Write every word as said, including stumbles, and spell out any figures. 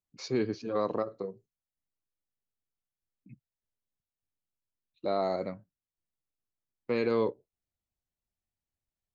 Sí, lleva rato, claro. Pero